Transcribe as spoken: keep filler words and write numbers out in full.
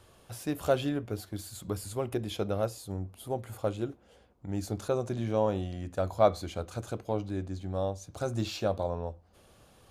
Assez fragiles parce que c'est bah, c'est souvent le cas des chats de race, ils sont souvent plus fragiles, mais ils sont très intelligents et il était incroyable ce chat, très très proche des, des humains, c'est presque des chiens par moment.